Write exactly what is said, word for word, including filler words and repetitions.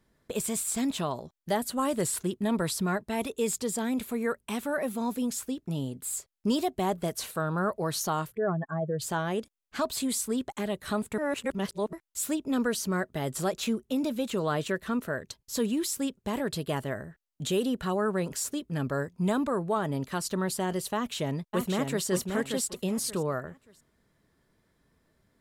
is essential. That's why the Sleep Number Smart Bed is designed for your ever-evolving sleep needs. Need a bed that's firmer or softer on either side? Helps you sleep at a comfortable level? Sleep Number Smart Beds let you individualize your comfort, so you sleep better together. J D Power ranks Sleep Number number one in customer satisfaction with mattresses with purchased in-store.